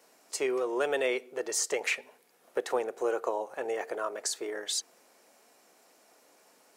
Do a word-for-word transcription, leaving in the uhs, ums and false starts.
to eliminate the distinction between the political and the economic spheres.